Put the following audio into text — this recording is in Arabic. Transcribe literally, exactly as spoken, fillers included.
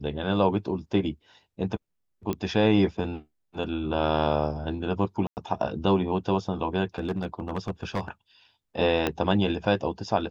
يعني انا لو جيت قلت لي انت كنت شايف ان ال- ان ليفربول هتحقق الدوري، وانت مثلا لو جينا اتكلمنا كنا مثلا في شهر آه تمانية اللي فات او تسعة اللي